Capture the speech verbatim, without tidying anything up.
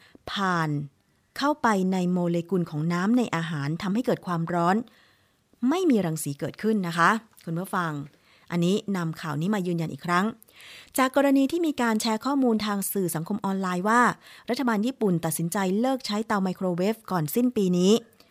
ผ่านเข้าไปในโมเลกุลของน้ำในอาหารทำให้เกิดความร้อนไม่มีรังสีเกิดขึ้นนะคะคุณผู้ฟังอันนี้นำข่าวนี้มายืนยันอีกครั้งจากกรณีที่มีการแชร์ข้อมูลทางสื่อสังคมออนไลน์ว่ารัฐบาลญี่ปุ่นตัดสินใจเลิกใช้เตาไมโครเวฟก่อนสิ้นปีนี้